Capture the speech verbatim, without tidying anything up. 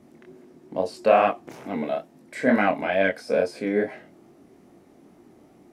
I'll stop. I'm going to trim out my excess here.